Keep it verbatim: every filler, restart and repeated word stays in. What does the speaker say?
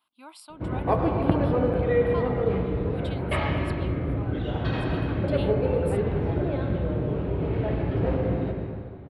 You're so dreadful, making the color, which in itself is beautiful, has become tame and insipid.